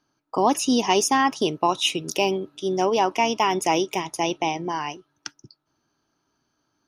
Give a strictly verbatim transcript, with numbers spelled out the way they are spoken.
嗰次喺沙田博泉徑見到有雞蛋仔格仔餅賣